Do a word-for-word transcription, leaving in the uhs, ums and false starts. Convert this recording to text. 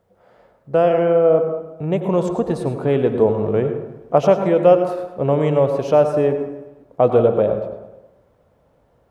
Dar necunoscute sunt căile Domnului, așa că i-a dat în o mie nouă sute șase al doilea băiat.